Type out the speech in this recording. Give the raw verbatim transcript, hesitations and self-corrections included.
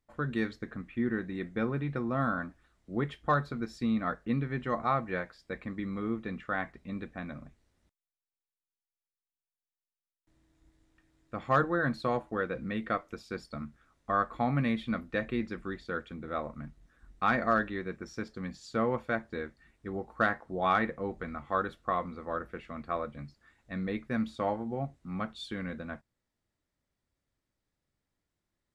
software gives the computer the ability to learn which parts of the scene are individual objects that can be moved and tracked independently. The hardware and software that make up the system are a culmination of decades of research and development. I argue that the system is so effective it will crack wide open the hardest problems of artificial intelligence and make them solvable much sooner than